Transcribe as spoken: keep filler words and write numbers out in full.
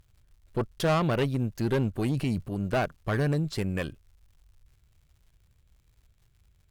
பொற்றா மரையின் திறன் பொய்கை பூந்தார் பழனஞ் சென்னல்